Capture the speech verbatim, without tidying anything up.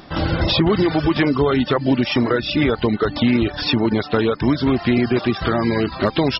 Сегодня мы будем говорить о будущем России, о том, какие сегодня стоят вызовы перед этой страной, о том,